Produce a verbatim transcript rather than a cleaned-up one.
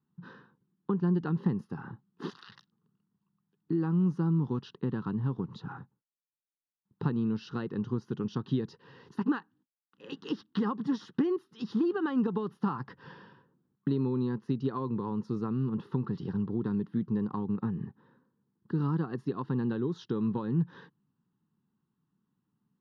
und landet am Fenster. Langsam rutscht er daran herunter. Panino schreit entrüstet und schockiert. »Sag mal, ich, ich glaube, du spinnst. Ich liebe meinen Geburtstag.« Lemonia zieht die Augenbrauen zusammen und funkelt ihren Bruder mit wütenden Augen an. Gerade als sie aufeinander losstürmen wollen,